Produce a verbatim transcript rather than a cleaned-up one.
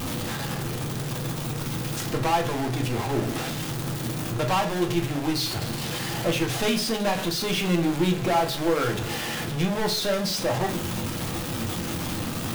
The Bible will give you hope. The Bible will give you wisdom. As you're facing that decision and you read God's Word, you will sense the hope